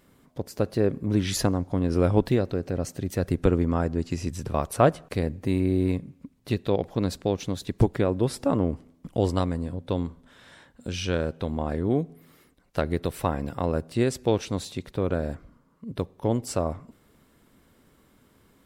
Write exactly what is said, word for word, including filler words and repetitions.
V podstate blíži sa nám koniec lehoty a to je teraz tridsiateho prvého mája dvetisícdvadsať, kedy tieto obchodné spoločnosti, pokiaľ dostanú oznámenie o tom, že to majú, tak je to fajn. Ale tie spoločnosti, ktoré do konca